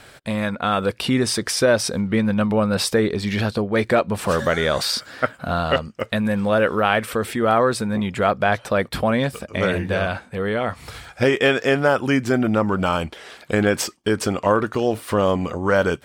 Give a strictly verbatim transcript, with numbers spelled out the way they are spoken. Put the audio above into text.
And uh, the key to success and being the number one in the state is you just have to wake up before everybody else, um, and then let it ride for a few hours, and then you drop back to like twentieth, and there, uh, there we are. Hey, and, and that leads into number nine, and it's it's an article from Reddit